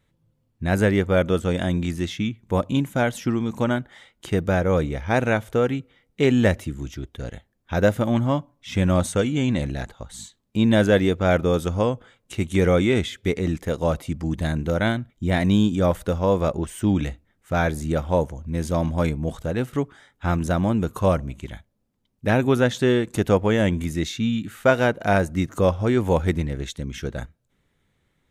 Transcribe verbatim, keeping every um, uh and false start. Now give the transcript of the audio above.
نظریه پردازهای انگیزشی با این فرض شروع میکنن که برای هر رفتاری علتی وجود داره. هدف اونها شناسایی این علت هاست. این نظریه پردازها که گرایش به التقاطی بودن دارن، یعنی یافته ها و اصول فرضیه ها و نظام های مختلف رو همزمان به کار میگیرن. در گذشته کتاب های انگیزشی فقط از دیدگاه های واحدی نوشته می شدن.